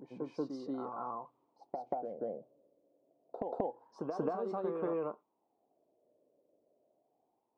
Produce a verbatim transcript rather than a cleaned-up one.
you should, should see our splash screen. screen. Cool. cool. So that, so that is how you create, create a